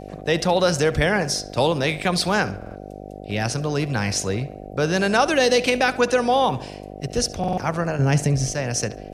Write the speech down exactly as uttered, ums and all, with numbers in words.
They told us their parents told them they could come swim. He asked them to leave nicely, but then another day they came back with their mom. At this point, I've run out of nice things to say, and I said,